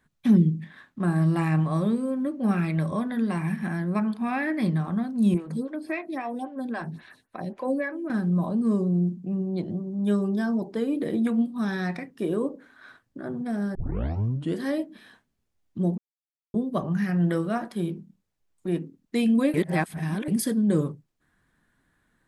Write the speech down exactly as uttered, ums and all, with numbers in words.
Mà làm ở nước ngoài nữa nên là hả, văn hóa này nọ nó nhiều thứ nó khác nhau lắm, nên là phải cố gắng mà mỗi người nhịn nhường nhau một tí để dung hòa các kiểu. Nên là chị thấy một muốn vận hành được á thì việc tiên quyết là phải tuyển sinh được.